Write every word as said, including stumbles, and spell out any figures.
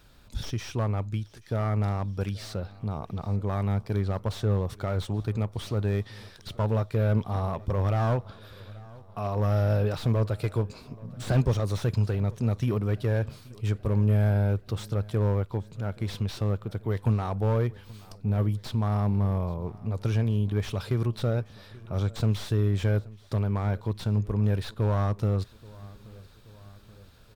přišla nabídka na Brise, na, na Anglána, který zápasil v K S V teď naposledy s Pavlakem a prohrál. Ale já jsem byl tak jako, jsem pořád zaseknutý na, na té odvětě, že pro mě to ztratilo jako nějaký smysl, jako takový jako náboj. Navíc mám natržený dvě šlachy v ruce a řekl jsem si, že to nemá jako cenu pro mě riskovat.